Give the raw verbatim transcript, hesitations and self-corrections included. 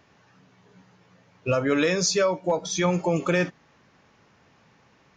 La violencia o coacción concreta